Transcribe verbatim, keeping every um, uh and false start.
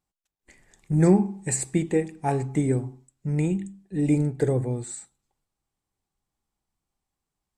Nu, spite al tio, ni lin trovos.